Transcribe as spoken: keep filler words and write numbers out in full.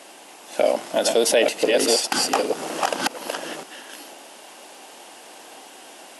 So that's for the safety. Yes.